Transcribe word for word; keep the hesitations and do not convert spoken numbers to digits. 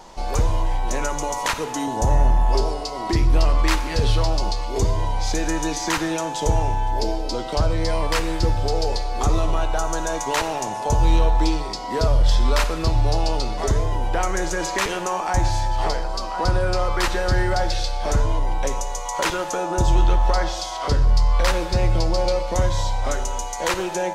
And that motherfucker be wrong. Big gun, big, yeah, show him. City to city, I'm torn. Look, Cardi, I'm ready to pour. I love my diamond that gone. Fuck with your bitch, yeah, she left in the morning. Diamonds that skating on ice. Run it up, bitch, Jerry Rice. Hey, hurt your feelings with the price. Everything come with a price. Everything.